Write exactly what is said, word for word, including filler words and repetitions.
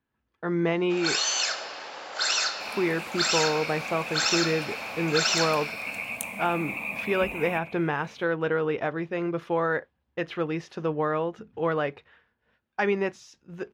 or many queer people, myself included, in this world, um, feel like they have to master literally everything before it's released to the world, or like, I mean, it's the,